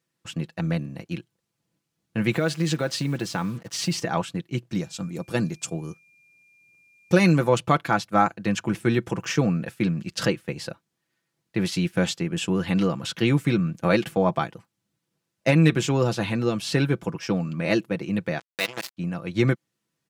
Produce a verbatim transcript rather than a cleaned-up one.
afsnit af Manden af Ild. Men vi kan også lige så godt sige med det samme, at sidste afsnit ikke bliver, som vi oprindeligt troede. Planen med vores podcast var, at den skulle følge produktionen af filmen i tre faser. Det vil sige, at første episode handlede om at skrive filmen og alt forarbejdet. Anden episode har så handlet om selve produktionen med alt, hvad det indebærer, vandmaskiner og hjemme.